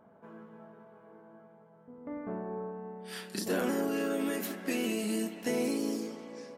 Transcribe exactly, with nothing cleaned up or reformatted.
Cause darling, we were made for bigger things.